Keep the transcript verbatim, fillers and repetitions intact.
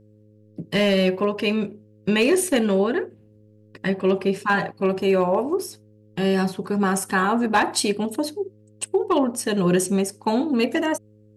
É, eu coloquei meia cenoura, aí coloquei, fa- coloquei ovos, é, açúcar mascavo e bati, como se fosse um, tipo um bolo de cenoura, assim, mas com meio pedaço.